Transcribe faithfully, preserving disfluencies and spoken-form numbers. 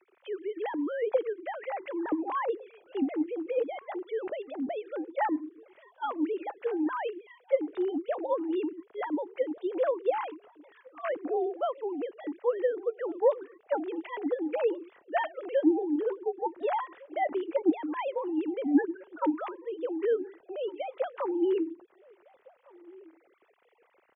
就别让我也就让他中了怀，你能偏偏让只为人被分身，ông đi ra tương lai, trên kia cho môn nhiệm là một trận chiến lâu dài. Hội tụ bao phủ những thành phố lớn của Trung Quốc trong những tháng gần đây và lượng lượng nguồn nước của quốc gia đã bị các nhà máy ô nhiễm đến mức không còn sử dụng được, bị gây cho phòng nhiễm.